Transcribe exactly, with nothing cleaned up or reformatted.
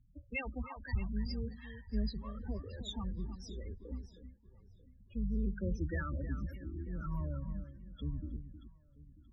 没有不好看，就是没有什么特别的创意之类的，就是各式各样的东西，然后就是。